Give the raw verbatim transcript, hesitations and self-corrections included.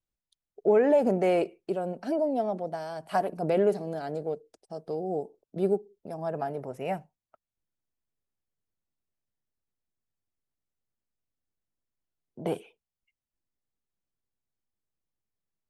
원래 근데 이런 한국 영화보다 다른, 그러니까 멜로 장르 아니고서도 미국 영화를 많이 보세요? 네.